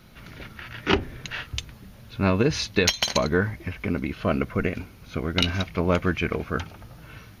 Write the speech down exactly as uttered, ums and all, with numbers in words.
So now this stiff bugger is going to be fun to put in. So we're going to have to leverage it over